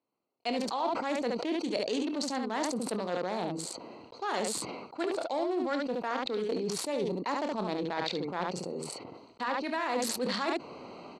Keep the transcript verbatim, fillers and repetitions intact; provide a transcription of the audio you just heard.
And it's all priced at fifty to eighty percent less than similar brands. Plus, Quince only works with factories that use safe and ethical manufacturing practices. Pack your bags with high...